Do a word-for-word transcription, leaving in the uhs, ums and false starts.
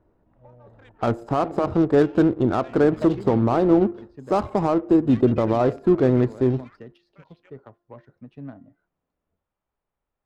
Als Tatsachen gelten in Abgrenzung zur Meinung Sachverhalte, die dem Beweis zugänglich sind.